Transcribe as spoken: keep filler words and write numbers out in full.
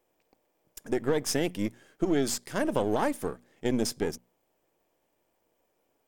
that Greg Sankey, who is kind of a lifer in this business,